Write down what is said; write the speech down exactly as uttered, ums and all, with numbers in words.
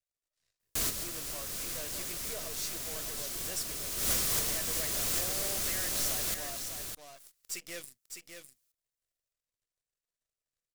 human part, because you can feel how shoehorned it was in this movie. They had to write that whole marriage side plot, side plot to give to give